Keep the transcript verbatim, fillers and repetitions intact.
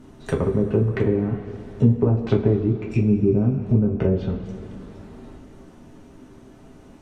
que permeten crear un pla estratègic i millorar una empresa.